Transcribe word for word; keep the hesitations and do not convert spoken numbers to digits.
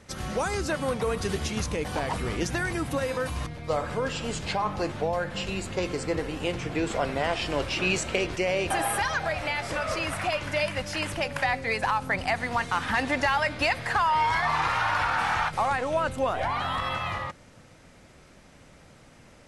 Why is everyone going to the Cheesecake Factory? Is there a new flavor? The Hershey's Chocolate Bar Cheesecake is going to be introduced on National Cheesecake Day. To celebrate National Cheesecake Day, the Cheesecake Factory is offering everyone a one hundred dollar gift card. All right, who wants one?